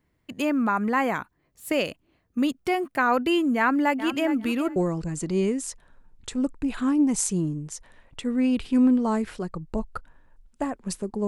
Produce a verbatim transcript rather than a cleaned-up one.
ᱮᱢ ᱢᱟᱢᱞᱟᱭᱟ ᱥᱮ ᱢᱤᱫᱴᱟᱝ ᱠᱟᱹᱣᱰᱤ ᱧᱟᱢ ᱞᱟᱹᱜᱤᱫ ᱮᱢ ᱵᱤᱨᱩᱫᱷ world as it is, to look behind the scenes, to read human life like a book, that was the glory.